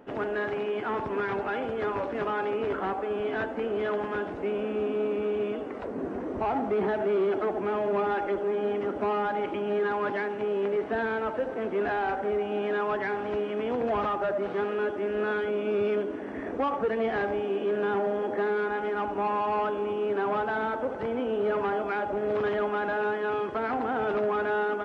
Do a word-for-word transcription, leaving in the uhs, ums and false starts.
والذي أطمع أن يغفر لي خطيئتي يوم الدين رب هب لي حكما والحقني بالصالحين واجعلني لسان صدق في الآخرين واجعلني من ورثة جنة النعيم واغفر لأبي إنه كان من الضالين ولا تخزني يوم يبعثون يوم لا ينفع مال ولا